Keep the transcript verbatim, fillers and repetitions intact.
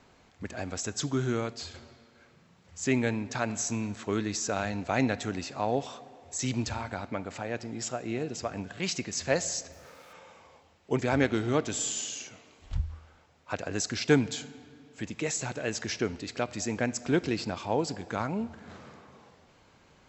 mit allem, was dazugehört. Singen, tanzen, fröhlich sein, Wein natürlich auch. Sieben Tage hat man gefeiert in Israel, das war ein richtiges Fest. Und wir haben ja gehört, es hat alles gestimmt. Für die Gäste hat alles gestimmt. Ich glaube, die sind ganz glücklich nach Hause gegangen.